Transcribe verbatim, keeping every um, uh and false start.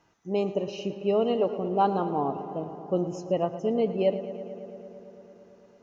Mentre Scipione lo condanna a morte, con disperazione dir